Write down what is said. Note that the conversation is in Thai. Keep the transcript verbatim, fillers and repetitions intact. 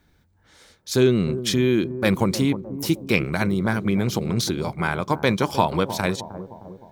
ซึ่งชื่อเป็นคนที่ที่เก่งด้านนี้มากมีหนังส่งหนังสือออกมาแล้วก็เป็นเจ้าของเว็บไซต์